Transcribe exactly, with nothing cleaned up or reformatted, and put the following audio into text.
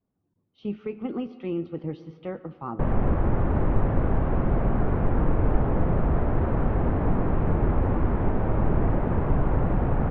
She frequently streams with her sister or father.